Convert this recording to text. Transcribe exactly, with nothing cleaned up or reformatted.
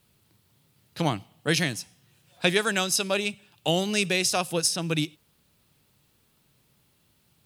Come on, raise your hands. Have you ever known somebody only based off what somebody